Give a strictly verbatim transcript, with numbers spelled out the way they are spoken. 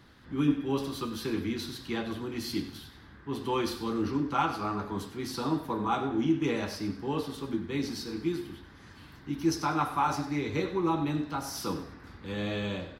e o Imposto sobre Serviços, que é dos municípios. Os dois foram juntados lá na Constituição, formaram o I B S, Imposto sobre Bens e Serviços, e que está na fase de regulamentação. É,